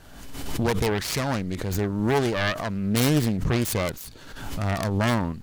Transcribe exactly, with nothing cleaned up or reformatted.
what they were showing, because there really are amazing presets uh, alone.